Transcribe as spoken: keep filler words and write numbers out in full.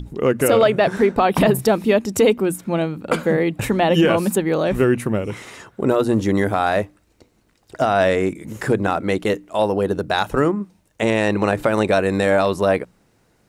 Like, so uh, like that pre-podcast dump you had to take was one of a very traumatic yes, moments of your life? Very traumatic. When I was in junior high, I could not make it all the way to the bathroom. And when I finally got in there, I was like,